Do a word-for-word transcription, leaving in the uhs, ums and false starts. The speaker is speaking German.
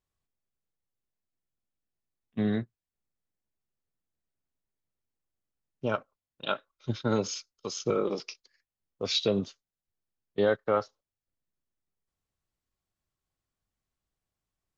Mhm. Ja, ja. Das, das, äh, das, das stimmt. Ja, krass.